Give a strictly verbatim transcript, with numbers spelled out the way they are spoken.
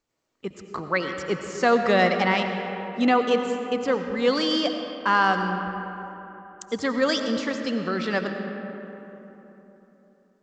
It's great. It's so good, and I you know, it's it's a really, um it's a really interesting version of a